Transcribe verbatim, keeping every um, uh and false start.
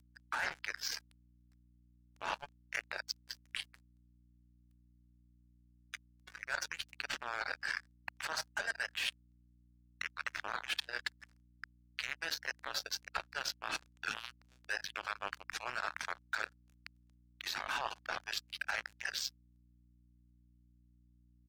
Eigens. Warum ändert es sich? Eine ganz wichtige Frage. Fast alle Menschen, die man die Frage stellt, gäbe es etwas, das sie anders machen würden, wenn sie noch einmal von vorne anfangen können. Die sagen, oh, da ist nicht einiges.